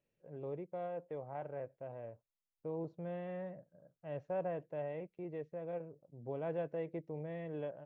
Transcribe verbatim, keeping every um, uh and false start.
लोहरी का त्योहार रहता है, तो उसमें ऐसा रहता है कि जैसे अगर बोला जाता है कि तुम्हें ल,